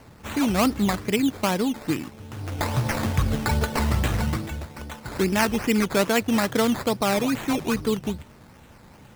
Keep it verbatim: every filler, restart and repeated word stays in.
Sinon μακρύν παρούκι. Συνάντηση Μητσοτάκη Μακρόν στο Παρίσι, η τουρκική